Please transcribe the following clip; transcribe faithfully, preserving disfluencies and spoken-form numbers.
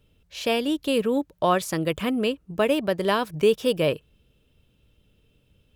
शैली के रूप और संगठन में बड़े बदलाव देखे गए।